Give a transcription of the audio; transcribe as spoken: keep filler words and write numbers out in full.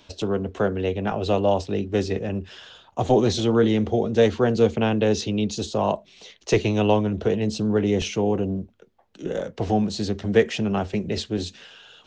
Leicester in the Premier League, and that was our last league visit. And I thought this was a really important day for Enzo Fernandez. He needs to start ticking along and putting in some really assured and uh, performances of conviction. And I think this was